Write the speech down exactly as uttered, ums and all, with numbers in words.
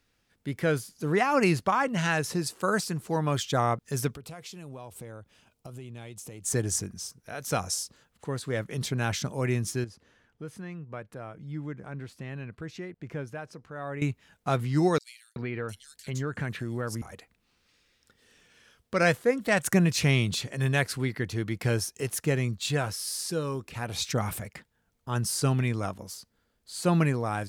Because the reality is Biden has his first and foremost job is the protection and welfare of the United States citizens. That's us. Of course, we have international audiences listening, but uh, you would understand and appreciate because that's a priority of your leader in your country, wherever you reside. But I think that's going to change in the next week or two because it's getting just so catastrophic on so many levels. So many lives